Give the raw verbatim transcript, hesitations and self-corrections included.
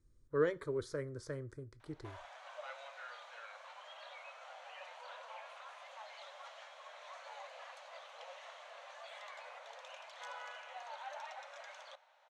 Warenka was saying the same thing to Kitty.